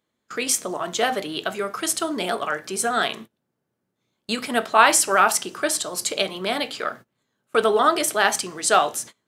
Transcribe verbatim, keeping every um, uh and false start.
Increase the longevity of your crystal nail art design. You can apply Swarovski crystals to any manicure. For the longest lasting results,